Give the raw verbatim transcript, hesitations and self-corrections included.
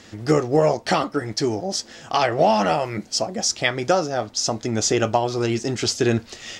Good world-conquering tools. I want them! So I guess Cammy does have something to say to Bowser that he's interested in.